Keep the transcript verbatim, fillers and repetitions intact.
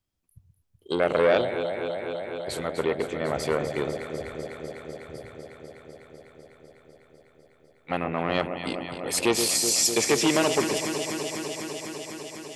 La real es una teoría que tiene demasiado sentido. Mano, no me... Es que, es, es que sí, mano, porque...